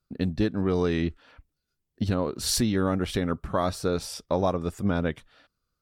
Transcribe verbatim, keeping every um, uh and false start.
and didn't really, you know, see or understand or process a lot of the thematic